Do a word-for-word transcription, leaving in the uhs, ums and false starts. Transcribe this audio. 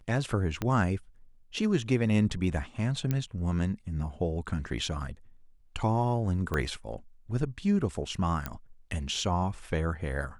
As for his wife, she was given in to be the handsomest woman in the whole countryside, tall and graceful, with a beautiful smile and soft fair hair.